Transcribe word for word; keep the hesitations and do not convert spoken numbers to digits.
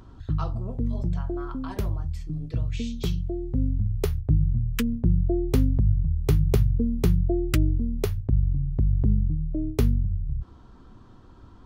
a głupota ma aromat mądrości.